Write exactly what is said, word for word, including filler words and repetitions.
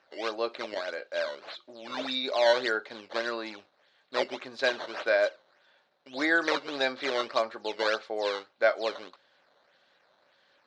we're looking at it as. We all here can generally make a consensus that we're making them feel uncomfortable, therefore that wasn't